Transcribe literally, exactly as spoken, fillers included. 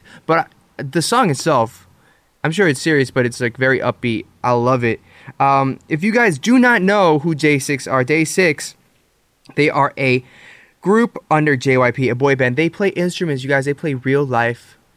But the song itself, I'm sure it's serious, but it's like very upbeat. I love it. Um, if you guys do not know who Day six are, Day six, they are a group under J Y P, a boy band. They play instruments, you guys. They play real life